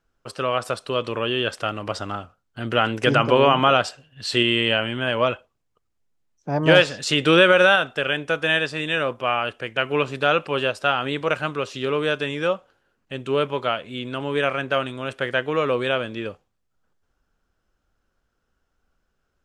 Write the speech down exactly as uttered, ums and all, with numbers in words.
Pues te lo gastas tú a tu rollo y ya está, no pasa nada. En plan, que tampoco van Simplemente. malas. Si a mí me da igual. Yo es, Además, si tú de verdad te renta tener ese dinero para espectáculos y tal, pues ya está. A mí, por ejemplo, si yo lo hubiera tenido en tu época y no me hubiera rentado ningún espectáculo, lo hubiera vendido.